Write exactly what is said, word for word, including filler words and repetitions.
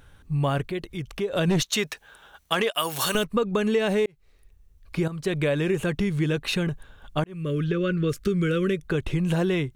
Market इतके अनिश्चित आणि आव्हानात्मक बनले आहे की आमच्या गॅलरीसाठी विलक्षण आणि मौल्यवान वस्तू मिळवणे कठीण झालेय.